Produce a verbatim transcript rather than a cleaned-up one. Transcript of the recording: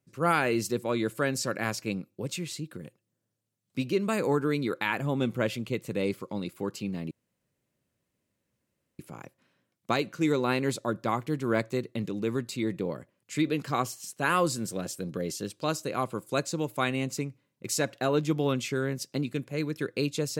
surprised if all your friends start asking, what's your secret? Begin by ordering your at-home impression kit today for only fourteen ninety-five. Byte Clear aligners are doctor-directed and delivered to your door. Treatment costs thousands less than braces, plus they offer flexible financing, accept eligible insurance, and you can pay with your H S A